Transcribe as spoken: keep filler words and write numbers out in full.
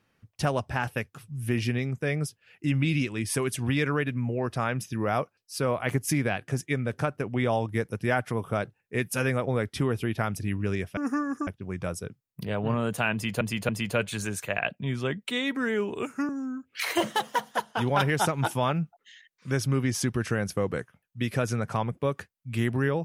telepathic visioning things immediately. So it's reiterated more times throughout. So I could see that, because in the cut that we all get, the theatrical cut, it's I think like only like two or three times that he really effectively does it. Yeah, one of the times he, t- he, t- he touches his cat. He's like, Gabriel. You want to hear something fun? This movie's super transphobic, because in the comic book, Gabriel